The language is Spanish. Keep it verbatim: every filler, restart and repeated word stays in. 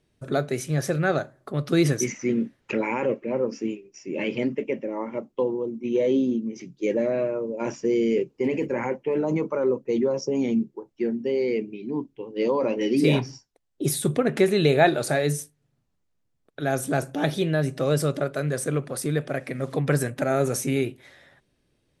plata y sin hacer nada, como tú Y dices. sin, claro, claro, sí, sí. Hay gente que trabaja todo el día y ni siquiera hace, tiene que trabajar todo el año para lo que ellos hacen en cuestión de minutos, de horas, de Sí. días. Y se supone que es ilegal, o sea, es las, las páginas y todo eso tratan de hacer lo posible para que no compres entradas así